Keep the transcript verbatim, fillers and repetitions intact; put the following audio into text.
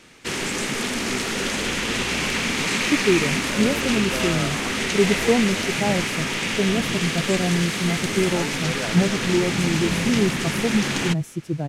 четыре. Место нанесения. Традиционно считается, что место, на которое нанесена татуировка, может влиять на ее силу и способность приносить удачу.